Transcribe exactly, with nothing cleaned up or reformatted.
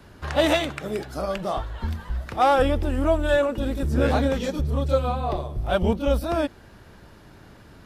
헤이 헤이! 형이 사랑한다. 아 이게 또 유럽 여행을 또 이렇게 들려주게. 아니 얘도 들었잖아. 아니 못 들었어요.